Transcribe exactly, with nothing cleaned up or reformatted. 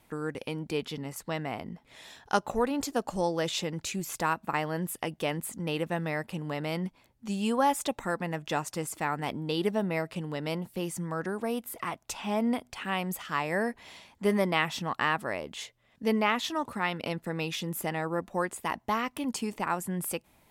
Indigenous women. According to the Coalition to Stop Violence Against Native American Women, the U S Department of Justice found that Native American women face murder rates at ten times higher than the national average. The National Crime Information Center reports that back in two thousand six,